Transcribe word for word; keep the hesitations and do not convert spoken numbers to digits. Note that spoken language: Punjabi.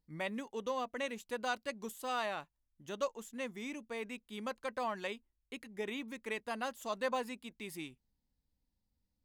ਮੈਨੂੰ ਉਦੋਂ ਆਪਣੇ ਰਿਸ਼ਤੇਦਾਰ 'ਤੇ ਗੁੱਸਾ ਆਇਆ ਜਦੋਂ ਉਸਨੇ ਵੀਹ ਰੁਪਏ, ਦੀ ਕੀਮਤ ਘਟਾਉਣ ਲਈ ਇੱਕ ਗਰੀਬ ਵਿਕਰੇਤਾ ਨਾਲ ਸੌਦੇਬਾਜ਼ੀ ਕੀਤੀ ਸੀ।